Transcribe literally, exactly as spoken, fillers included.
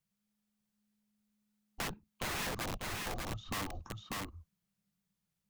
En plus, euh, en plus euh,